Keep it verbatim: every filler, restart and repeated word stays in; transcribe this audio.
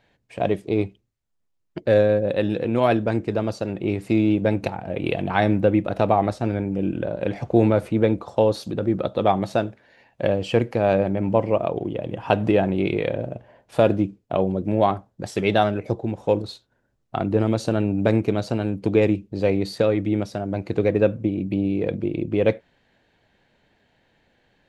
مش عارف ايه. آه، ال- النوع البنك ده مثلا ايه، في بنك ع- يعني عام، ده بيبقى تبع مثلا ال- الحكومة، في بنك خاص ده بيبقى تبع مثلا آه، شركة من بره، او يعني حد يعني آه، فردي او مجموعة بس بعيد عن الحكومة خالص. عندنا مثلا بنك مثلا تجاري زي السي اي بي مثلا، بنك تجاري ده بي بي بي بيركز